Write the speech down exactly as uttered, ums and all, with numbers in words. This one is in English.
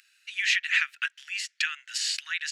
You should have at least done the slightest